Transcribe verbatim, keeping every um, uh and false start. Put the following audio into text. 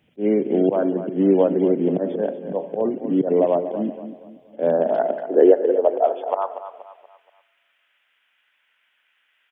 waa la dejiyey waa lagu eriyey meesha boqol iyo labaatan ayaa kaga shabaab